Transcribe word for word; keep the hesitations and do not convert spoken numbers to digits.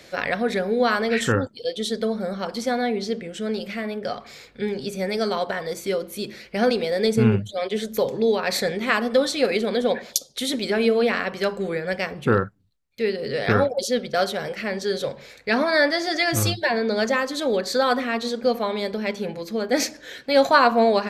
对吧？然后人物啊，那个处是，理的就是都很好，就相当于是，比如说你看那个，嗯，以前那个老版的《西游记》，然后里面的那些女嗯，生就是走路啊、神态啊，她都是有一种那种就是比较优雅、比较古人的感觉。是对对对，然后是，我是比较喜欢看这种，然后呢，但是这个新嗯版的哪吒，就是我知道它就是各方面都还挺不错的，但是那个画风我还